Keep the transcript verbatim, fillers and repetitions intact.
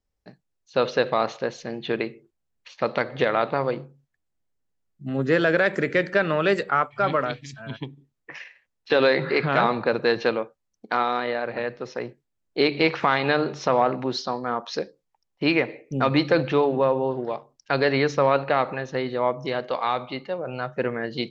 सबसे fastest century, शतक जड़ा था भाई। मुझे लग रहा है क्रिकेट का नॉलेज आपका बड़ा अच्छा है। चलो एक, एक हाँ। काम करते हैं, चलो। हाँ यार, है तो सही। एक एक फाइनल सवाल पूछता हूँ मैं आपसे, ठीक है? हम्म। अभी तक जो हुआ वो हुआ। अगर ये सवाल का आपने सही जवाब दिया तो आप जीते, वरना फिर मैं जीत